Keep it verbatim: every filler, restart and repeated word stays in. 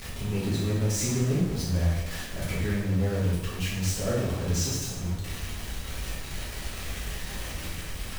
He made his way by Cedar Maples back after hearing the narrative torturing Starlight by his system.